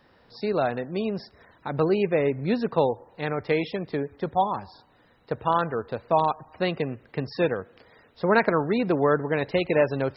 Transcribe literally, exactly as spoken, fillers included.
Selah. And it means, I believe, a musical annotation to, to pause, to ponder, to thought, think and consider. So we're not going to read the word. We're going to take it as a notation